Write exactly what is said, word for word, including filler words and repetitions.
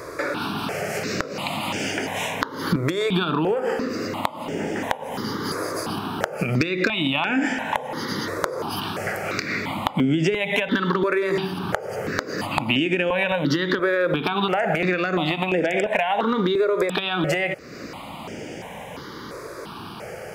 ಬೀಗರು ಬೇಕಯ್ಯ ವಿಜಯಕ್ಕೆ ಅಂತ ನೆನ್ಬಿಟ್ಕೋರಿ. ಬೀಗರು ಯಾವಾಗೆಲ್ಲ ವಿಜಯಕ್ಕೆ ಬೇಕಾಗುದಿಲ್ಲ, ಬೀಗರು ಎಲ್ಲಾರು ವಿಜಯದಿಂದ ಇರಂಗಿಲ್ಲ, ಆದ್ರೂ ಬೀಗರು ಬೇಕಯ್ಯ ವಿಜಯ